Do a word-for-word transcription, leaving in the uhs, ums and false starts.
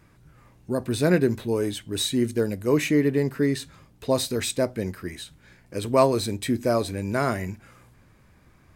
Represented employees received their negotiated increase plus their step increase, as well as in two thousand nine,